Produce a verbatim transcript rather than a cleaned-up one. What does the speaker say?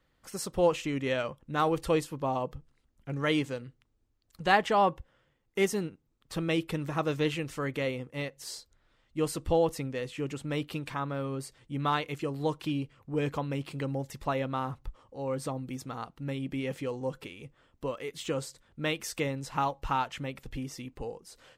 the support studio, now with Toys for Bob and Raven, their job isn't to make and have a vision for a game. It's, you're supporting this, you're just making camos. You might, if you're lucky, work on making a multiplayer map or a zombies map, maybe if you're lucky. But it's just make skins, help patch, make the P C ports.